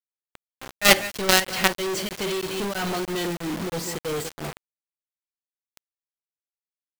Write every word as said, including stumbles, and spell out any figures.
지와 작은 새들이 휘와 먹는 모습에서